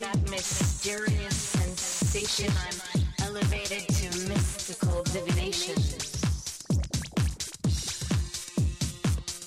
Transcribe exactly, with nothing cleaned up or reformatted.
that mysterious sensation. I'm elevated to mystical divinations.